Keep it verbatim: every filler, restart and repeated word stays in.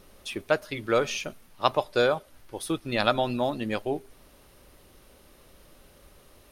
Monsieur Patrick Bloche, rapporteur, pour soutenir l'amendement numéro